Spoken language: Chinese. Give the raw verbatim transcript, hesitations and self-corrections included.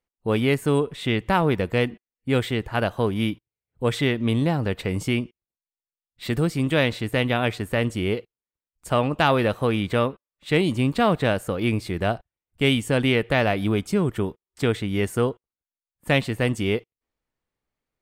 我耶稣是大卫的根，又是他的后裔，我是明亮的晨星。使徒行传十三章二十三节，从大卫的后裔中，神已经照着所应许的，给以色列带来一位救主，就是耶稣。三十三节，